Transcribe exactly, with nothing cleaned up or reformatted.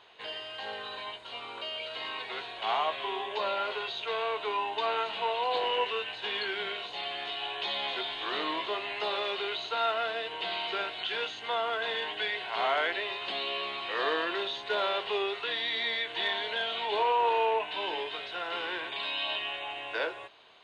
Papa, where the struggle, where all the tears, to prove another side that just might be hiding. Ernest, I believe you knew all the time that